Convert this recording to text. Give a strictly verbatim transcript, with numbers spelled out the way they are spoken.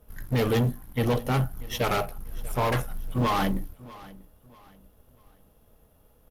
Melyn, aelodau, siarad, ffordd, ymlaen.